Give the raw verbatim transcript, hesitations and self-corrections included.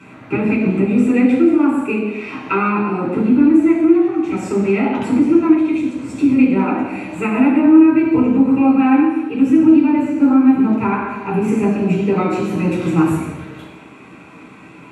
Perfektní, takže srdečko z lásky a podíváme se, jak na tom časově a co bychom tam ještě všechno stihli dát. Zahrada Moravy pod Buchlovem, jdu se podívat, jestli to máme v notách a vy si zatím můžete valčit srdečko z lásky.